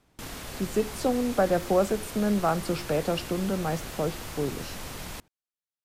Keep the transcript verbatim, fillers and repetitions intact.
Die Sitzungen bei der Vorsitzenden waren zu später Stunde meist feuchtfröhlich.